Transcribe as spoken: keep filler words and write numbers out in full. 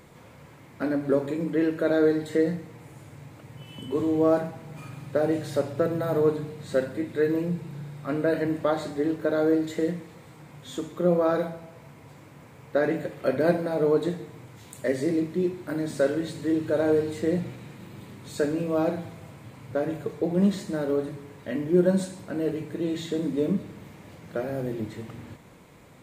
અને blocking drill કરાવેલ છે. ગુરુવાર તારીખ સત્તરના રોજ circuit training underhand pass drill કરાવેલ છે. શુક્રવાર તારીખ અઢારના રોજ એઝિલિટી અને સર્વિસ ડ્રીલ કરાવેલ છે. શનિવાર તારીખ ઓગણીસના રોજ એન્ડ્યુરન્સ અને રિક્રિએશન ગેમ કરાવેલી છે.